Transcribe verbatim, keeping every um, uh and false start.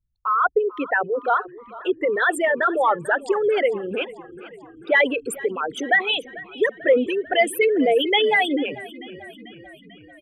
آپ ان کتابوں کا اتنا زیادہ معاوضہ کیوں لے رہی ہیں؟ کیا یہ استعمال شدہ ہیں یا پرنٹنگ پریس سے نئی نئی آئی ہیں؟